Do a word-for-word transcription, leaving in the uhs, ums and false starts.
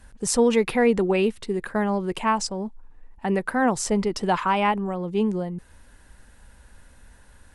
The soldier carried the waif to the colonel of the castle, and the colonel sent it to the High Admiral of England.